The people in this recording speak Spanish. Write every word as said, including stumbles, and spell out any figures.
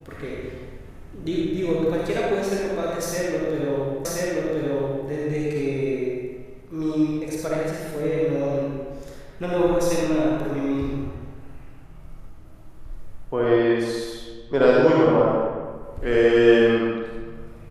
Porque digo, cualquiera puede ser capaz de hacerlo, pero, hacerlo, pero desde que mi expareja se fue, no, no me voy a hacer nada por mí mismo. Pues, mira, es muy normal. Eh,